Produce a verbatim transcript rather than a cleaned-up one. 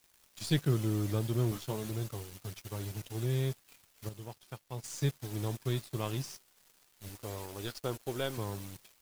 Tu sais que le lendemain ou le surlendemain, quand, quand tu vas y retourner, tu vas devoir te faire penser pour une employée de Solaris. Donc, euh, on va dire que c'est pas un problème. euh,